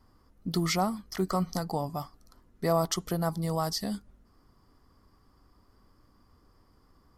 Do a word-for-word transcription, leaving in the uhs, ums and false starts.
Duża, trójkątna głowa, biała czupryna w nieładzie,